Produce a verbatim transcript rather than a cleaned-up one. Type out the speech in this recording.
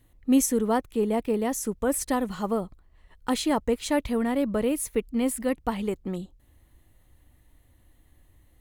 मी सुरुवात केल्या केल्या सुपरस्टार व्हावं अशी अपेक्षा ठेवणारे बरेच फिटनेस गट पाहिलेत मी.